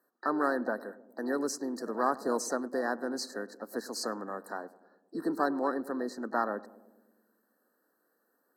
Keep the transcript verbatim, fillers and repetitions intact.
I'm Ryan Becker, and you're listening to the Rock Hill Seventh-day Adventist Church Official Sermon Archive. You can find more information about our